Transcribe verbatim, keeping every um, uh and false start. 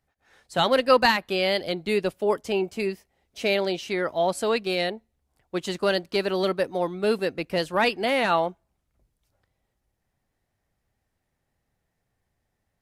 So I'm going to go back in and do the fourteen tooth channeling shear also again, which is going to give it a little bit more movement, because right now